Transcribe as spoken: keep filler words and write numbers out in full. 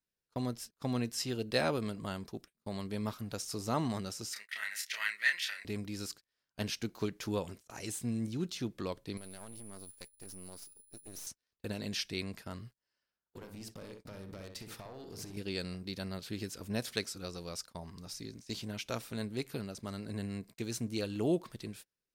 kommuniziere derbe mit meinem Publikum und wir machen das zusammen und das ist so ein kleines Joint Venture, in dem dieses ein Stück Kultur und sei es ein YouTube-Blog, den man ja auch nicht immer so wegdissen muss, ist, der dann entstehen kann. Oder wie es bei, bei, bei T V-Serien, die dann natürlich jetzt auf Netflix oder sowas kommen, dass sie sich in der Staffel entwickeln, dass man in einen gewissen Dialog mit den